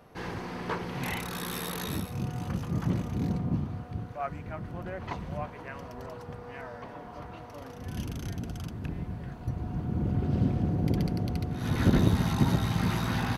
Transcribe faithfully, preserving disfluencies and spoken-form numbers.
Bob, you comfortable there? Because you can walk it down the rails narrow.